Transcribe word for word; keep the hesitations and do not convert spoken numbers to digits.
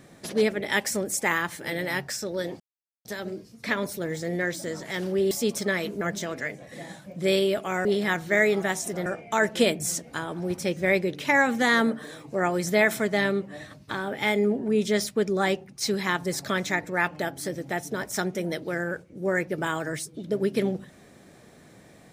We have an excellent staff and an excellent um, counselors and nurses, and we see tonight our children. They are, we are very invested in our, our kids. Um, we take very good care of them. We're always there for them. Uh, and we just would like to have this contract wrapped up so that that's not something that we're worried about or that we can